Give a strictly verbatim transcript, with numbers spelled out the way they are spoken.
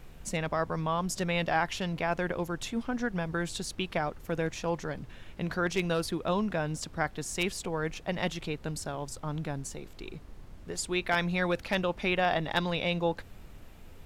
Santa Barbara Moms Demand Action gathered over two hundred members to speak out for their children, encouraging those who own guns to practice safe storage and educate themselves on gun safety. This week I'm here with Kendall Peta and Emily Engel.